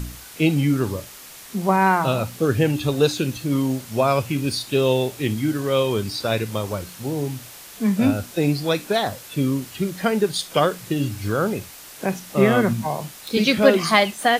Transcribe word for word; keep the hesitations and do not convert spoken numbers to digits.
in utero. Wow. Uh, for him to listen to while he was still in utero inside of my wife's womb. Mm-hmm. Uh, things like that to to kind of start his journey. That's beautiful. Um, Did you put headsets